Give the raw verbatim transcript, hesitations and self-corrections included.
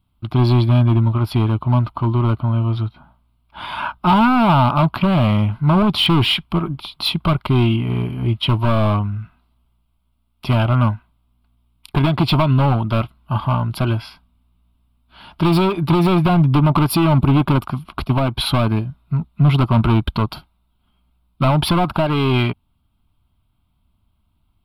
treizeci de ani de democrație. Recomand Căldură dacă nu l-ai văzut. Ah, ok. Mă uit și eu și, par, și parcă e, e ceva... Chiar, nu. Credeam că e ceva nou, dar... Aha, am înțeles. treizeci, treizeci de ani de democrație eu am privit, cred că, câteva episoade. Nu, nu știu dacă am privit pe tot. Dar am observat care...